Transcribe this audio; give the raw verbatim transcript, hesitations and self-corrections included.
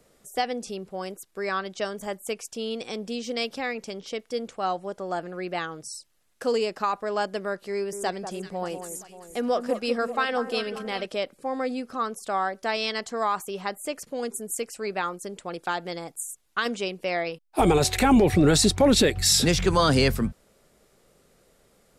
seventeen points. Brianna Jones had sixteen, and Dejanay Carrington chipped in twelve with eleven rebounds. Kalia Copper led the Mercury with seventeen points. In what could be her final game in Connecticut, former UConn star Diana Taurasi had six points and six rebounds in twenty-five minutes. I'm Jane Ferry. I'm Alistair Campbell from The Rest is Politics. Nish Kumar here from